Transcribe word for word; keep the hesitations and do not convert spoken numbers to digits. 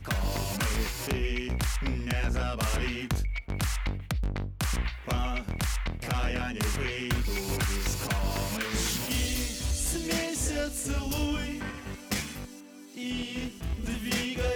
Комысы не заболит, пока я не выйду из комы. Жги, смейся, целуй и двигай.